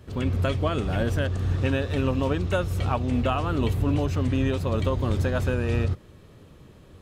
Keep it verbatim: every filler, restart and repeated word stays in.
Cuenta tal cual, a ese, en, el, en los noventas abundaban los full motion videos, sobre todo con el Sega C D E.